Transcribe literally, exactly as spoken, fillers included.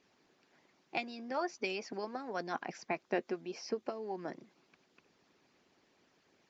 And in those days, women were not expected to be superwomen.